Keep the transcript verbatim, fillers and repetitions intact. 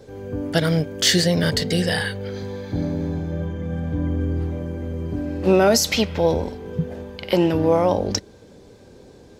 But I'm choosing not to do that. Most people in the world